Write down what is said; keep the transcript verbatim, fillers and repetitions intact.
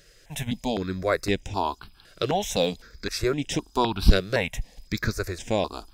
to be born in White Deer Park, and also that she only took Bold as her mate because of his father.